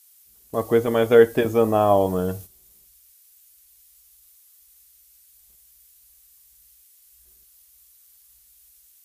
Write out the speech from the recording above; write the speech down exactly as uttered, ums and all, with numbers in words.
Uma coisa mais artesanal, né?